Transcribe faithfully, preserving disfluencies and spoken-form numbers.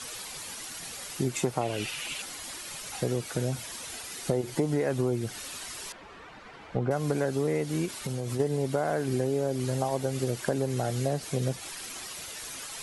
يكشف عليا. حلو الكلام. فيكتب لي ادويه، وجنب الادويه دي ينزلني بقى اللي هي اللي انا اقعد انزل اتكلم مع الناس والناس